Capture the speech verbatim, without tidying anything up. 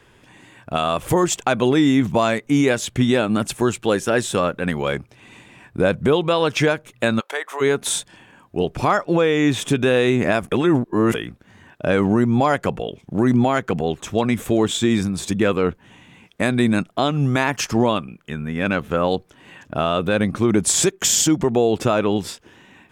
Uh, first, I believe, by E S P N, that's the first place I saw it anyway, that Bill Belichick and the Patriots will part ways today after a remarkable, remarkable twenty-four seasons together, ending an unmatched run in the N F L uh, that included six Super Bowl titles